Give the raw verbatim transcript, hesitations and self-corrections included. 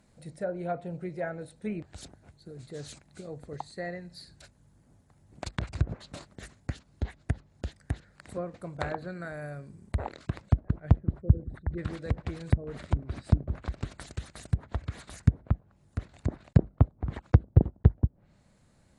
to tell you how to increase the audio speed. So just go for settings. For comparison, um, I should put it to give you the experience how it feels. See.